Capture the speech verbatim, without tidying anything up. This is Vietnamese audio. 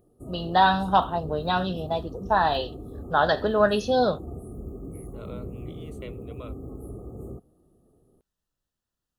Mình đang họp hành với nhau như thế này thì cũng phải nói giải quyết luôn đi chứ. Thì tớ đang nghĩ xem nếu mà